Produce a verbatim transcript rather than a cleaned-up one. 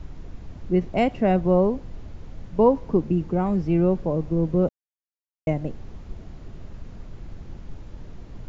With air travel, both could be ground zero for a global epidemic.